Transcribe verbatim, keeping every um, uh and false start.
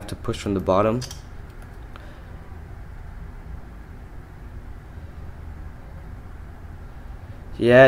to push from the bottom. Yeah,